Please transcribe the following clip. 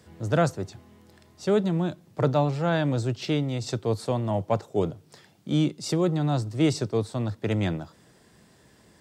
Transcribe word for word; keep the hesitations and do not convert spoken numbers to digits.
Здравствуйте! Сегодня мы продолжаем изучение ситуационного подхода. И сегодня у нас две ситуационных переменных.